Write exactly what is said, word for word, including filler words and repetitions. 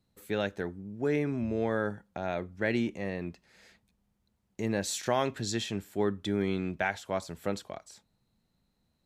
feel like they're way more uh, ready and in a strong position for doing back squats and front squats.